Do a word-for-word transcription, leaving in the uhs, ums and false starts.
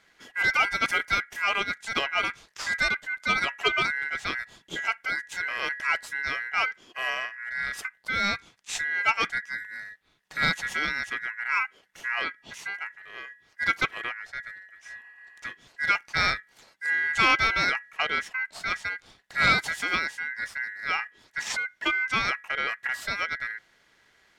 회장님이 절대 피하라겠지도 않은 그대로 필자는 약한다는 것은 이것도 있지만 나중에 난 우리의 삭제의 증가가 되기 대주소에서는 하나 피할 것인가 이렇게 바로 아셔야 되는 거지. 이렇게 인자됨의 역할을 성취하신 대주소장이신 예수님이가 심판자의 역할을 다시 하게 됩니다.